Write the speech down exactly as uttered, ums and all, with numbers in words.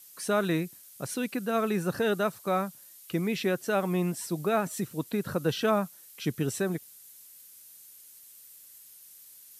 פרדוקסלי, עשוי כדאר להיזכר דווקא כמי שיצר מין סוגה ספרותית חדשה כשפרסם